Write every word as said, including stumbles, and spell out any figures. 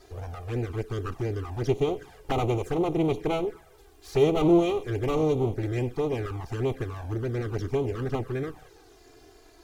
pero también del resto de partidos de la oposición, para que de forma trimestral se evalúe el grado de cumplimiento de las mociones que los grupos de la oposición llevamos al pleno